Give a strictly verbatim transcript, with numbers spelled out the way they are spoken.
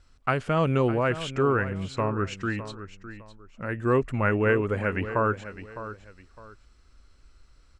I found no life stirring in the somber streets. I groped my way with a heavy heart.